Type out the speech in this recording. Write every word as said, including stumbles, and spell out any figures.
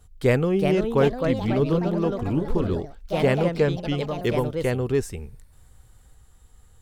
ক্যানোয়িংয়ের কয়েকটি বিনোদনমূলক রূপ হল ক্যানো ক্যাম্পিং এবং ক্যানো রেসিং।